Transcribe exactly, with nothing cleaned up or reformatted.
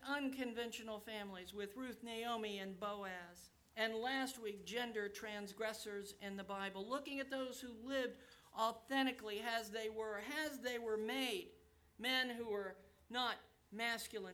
unconventional families with Ruth, Naomi, and Boaz. And last week, gender transgressors in the Bible, looking at those who lived authentically as they were, as they were made, men who were not masculine,